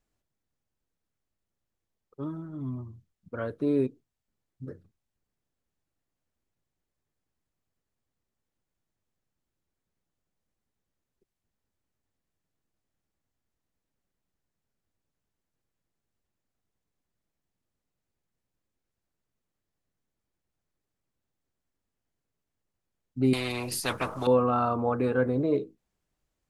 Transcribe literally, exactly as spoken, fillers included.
Hmm, berarti di sepak bola modern ini